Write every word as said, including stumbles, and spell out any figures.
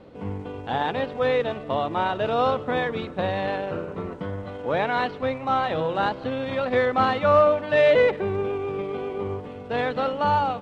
and it's waiting for my little prairie pet. When I swing my old lasso, you'll hear my yodeling. There's a love